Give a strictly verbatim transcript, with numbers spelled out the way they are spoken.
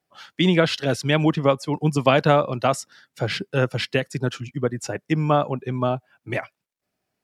weniger Stress, mehr Motivation und so weiter. Und das vers- äh, verstärkt sich natürlich über die Zeit immer und immer mehr.